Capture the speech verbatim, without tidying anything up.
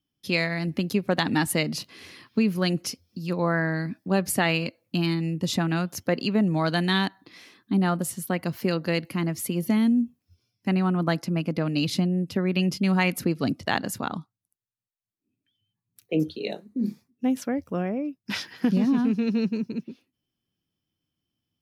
here. And thank you for that message. We've linked your website in the show notes, but even more than that, I know this is like a feel-good kind of season. If anyone would like to make a donation to Reading to New Heights, we've linked that as well. Thank you. Nice work, Lori. Yeah.